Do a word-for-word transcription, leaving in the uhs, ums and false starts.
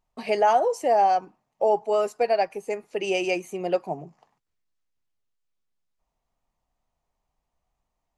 Gelado, o sea, o puedo esperar a que se enfríe y ahí sí me lo como.